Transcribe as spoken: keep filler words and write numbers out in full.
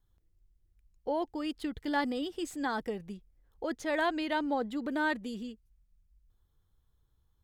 ओह् कोई चुटकला नेईं ही सनाऽ करदी, ओह् छड़ा मेरा मौजू बनाऽ 'रदी ही।